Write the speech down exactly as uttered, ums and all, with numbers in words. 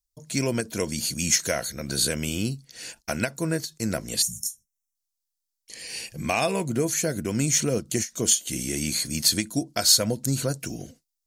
kilometrových výškách nad zemí a nakonec i na Měsíc. Málo kdo však domýšlel těžkosti jejich výcviku a samotných letů.